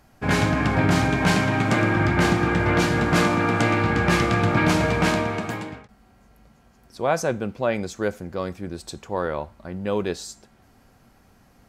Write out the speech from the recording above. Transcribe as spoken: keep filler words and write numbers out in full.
So as I've been playing this riff and going through this tutorial, I noticed